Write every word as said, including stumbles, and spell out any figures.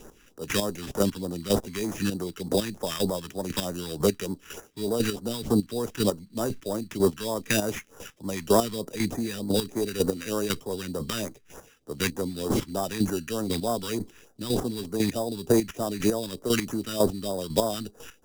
The charges stem from an investigation into a complaint filed by the twenty-five-year-old victim, who alleges Nelson forced him at knife point to withdraw cash from a drive-up A T M located at an area Clarinda bank. The victim was not injured during the robbery. Nelson was being held in the Page County Jail on a thirty-two thousand dollars bond.